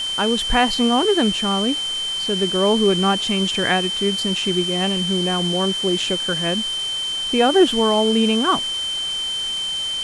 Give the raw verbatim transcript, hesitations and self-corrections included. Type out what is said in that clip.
"I was passing on to them, Charlie," said the girl who had not changed her attitude since she began and who now mournfully shook her head. "The others were all leading up."